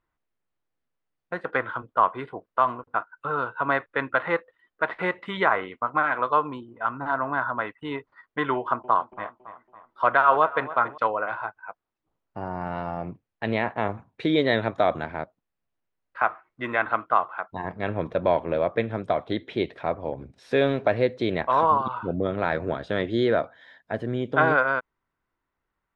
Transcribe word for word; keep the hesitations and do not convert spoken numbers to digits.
น่าจะเป็นคำตอบที่ถูกต้องหรือเปล่าเออทำไมเป็นประเทศประเทศที่ใหญ่มากๆแล้วก็มีอำนาจมากๆทำไมพี่ไม่รู้คำตอบเนี่ยขอเดาว่าเป็นกวางโจวแล้วค่ะครับอ่าอันเนี้ยอ่ะพี่ยืนยันคำตอบนะครับครับยืนยันคำตอบครับนะงั้นผมจะบอกเลยว่าเป็นคำตอบที่ผิดครับผมซึ่งประเทศจีนเนี่ยอ๋อเขามีหัวเมืองหลายหัวใช่ไหมพี่แบบอาจจะมีตรเอองนี้ เออ